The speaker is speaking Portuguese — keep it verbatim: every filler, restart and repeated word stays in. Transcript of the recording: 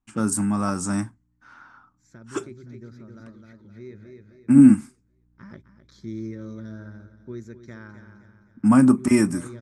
Fazer uma lasanha. Sabe o que que me deu saudade de comer, velho? Hum, Aquela coisa que a Mãe do minha Pedro. mãe